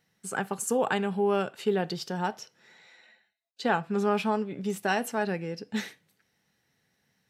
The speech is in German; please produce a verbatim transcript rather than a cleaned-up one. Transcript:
das einfach so eine hohe Fehlerdichte hat. Tja, müssen wir mal schauen, wie es da jetzt weitergeht.